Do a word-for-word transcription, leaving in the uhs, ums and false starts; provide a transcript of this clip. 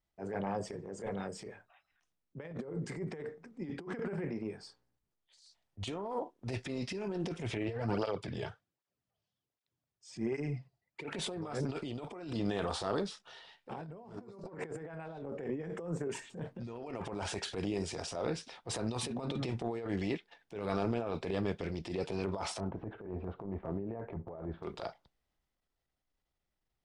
Ya es ganancia, ya es ganancia. Ven, yo- te- te- ¿y tú qué preferirías? Yo definitivamente preferiría ganar la lotería. Sí, Creo que soy más, bueno. no- y no por el dinero, ¿sabes? Ah, no, Me no gusta. porque se gana la lotería entonces. No, bueno, por las experiencias, ¿sabes? O sea, no sé cuánto Mm, tiempo voy a vivir, pero ganarme la lotería me permitiría tener bastantes experiencias con mi familia que pueda disfrutar.